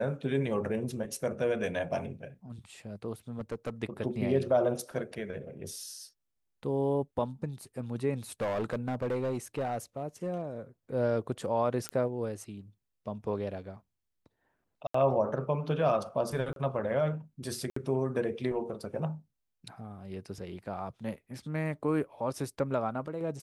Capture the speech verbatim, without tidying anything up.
यार तुझे nutrients mix करते हुए देना है पानी पे। अच्छा, तो उसमें मतलब तब तो तू दिक्कत नहीं पीएच आएगी। बैलेंस करके देगा, यस। तो पंप इंस- मुझे इंस्टॉल करना पड़ेगा इसके आसपास, या अ, कुछ और इसका वो है सीन, पंप वगैरह का? वाटर पंप तुझे आसपास ही रखना पड़ेगा, जिससे कि तू डायरेक्टली वो कर सके ना। हाँ, ये तो सही कहा आपने। इसमें कोई और सिस्टम लगाना पड़ेगा